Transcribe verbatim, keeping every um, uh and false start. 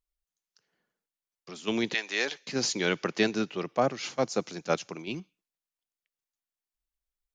Presumo entender que a senhora pretende deturpar os fatos apresentados por mim?